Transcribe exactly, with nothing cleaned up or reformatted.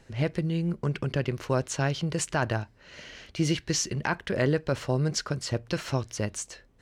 Happening und unter dem Vorzeichen des Dada, die sich bis in aktuelle Performance-Konzepte fortsetzt.